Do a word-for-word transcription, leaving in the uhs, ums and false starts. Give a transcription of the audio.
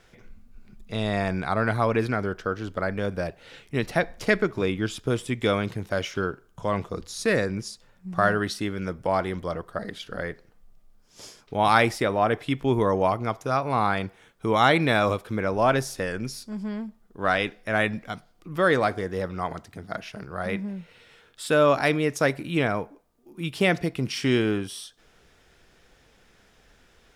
And I don't know how it is in other churches, but I know that, you know, te- typically you're supposed to go and confess your quote unquote sins mm-hmm. prior to receiving the body and blood of Christ, right? Well, I see a lot of people who are walking up to that line who I know have committed a lot of sins, mm-hmm. right? And I, I'm very likely they have not went to confession, right? Mm-hmm. So, I mean, it's like, you know, you can't pick and choose